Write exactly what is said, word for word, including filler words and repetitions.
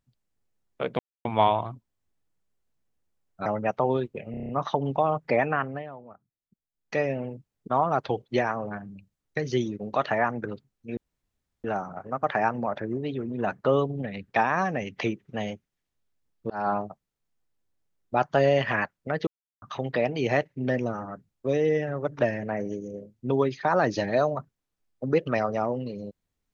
Tôi tò mò. Ở nhà tôi kiểu nó không có kén ăn đấy không ạ. Cái nó là thuộc dạng là cái gì cũng có thể ăn được, như là nó có thể ăn mọi thứ, ví dụ như là cơm này, cá này, thịt này, là pate, hạt, nói chung là không kén gì hết, nên là với vấn đề này nuôi khá là dễ không ạ. Không biết mèo nhà ông thì